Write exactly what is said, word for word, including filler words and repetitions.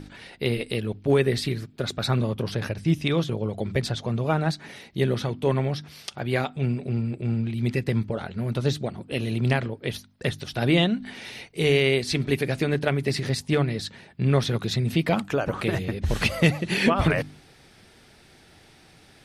eh, eh, lo puedes ir traspasando a otros ejercicios, luego lo compensas cuando ganas, y en los autónomos había un, un, un límite temporal, ¿no? Entonces, bueno, el eliminarlo, es, esto está bien. Eh, simplificación de trámites y gestiones, no sé lo que significa. Claro. Porque... porque, wow, porque